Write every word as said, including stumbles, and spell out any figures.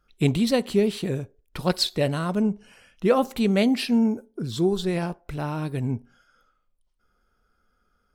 In dieser Kirche, trotz der Narben, die oft die Menschen so sehr plagen,